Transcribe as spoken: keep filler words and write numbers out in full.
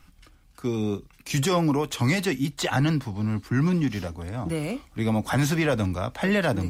그 규정으로 정해져 있지 않은 부분을 불문율이라고 해요. 네. 우리가 뭐 관습이라든가 판례라든가